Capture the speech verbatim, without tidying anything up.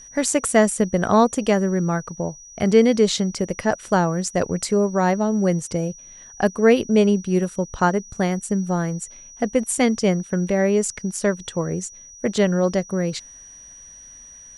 Her success had been altogether remarkable, and in addition to the cut flowers that were to arrive on Wednesday, a great many beautiful potted plants and vines had been sent in from various conservatories for general decoration.